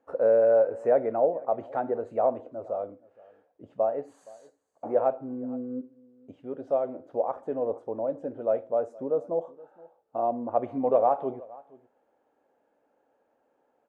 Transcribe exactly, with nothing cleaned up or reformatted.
Äh, sehr genau, aber ich kann dir das Jahr nicht mehr sagen. Ich weiß, wir hatten, ich würde sagen zwanzig achtzehn oder zwanzig neunzehn, vielleicht weißt du das noch, ähm, habe ich einen Moderator